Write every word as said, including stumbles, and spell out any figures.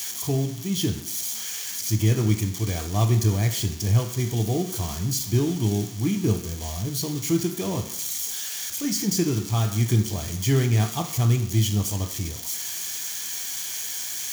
called vision. Together we can put our love into action to help people of all kinds build or rebuild their lives on the truth of God. Please consider the part you can play during our upcoming Vision-a-thon appeal.